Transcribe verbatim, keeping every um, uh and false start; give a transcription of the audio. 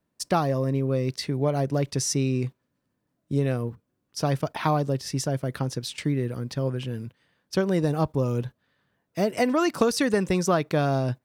style anyway to what I'd like to see, you know, sci-fi, how I'd like to see sci-fi concepts treated on television, certainly than Upload, and, and really closer than things like, uh,